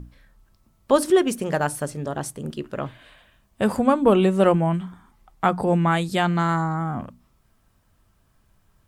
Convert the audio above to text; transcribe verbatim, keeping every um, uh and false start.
Πώς βλέπεις την κατάσταση τώρα στην Κύπρο? Έχουμε πολύ δρόμο ακόμα για να